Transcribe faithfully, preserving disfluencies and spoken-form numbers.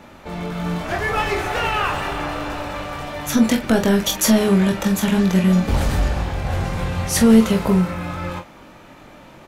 선택받아 기차에 올라탄 사람들은 소외되고